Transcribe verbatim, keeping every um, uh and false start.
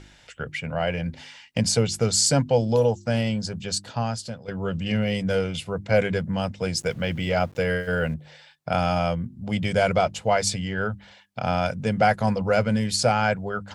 subscription, right? And and so it's those simple little things of just constantly reviewing those repetitive monthlies that may be out there. And um, we do that about twice a year. Uh, then back on the revenue side, we're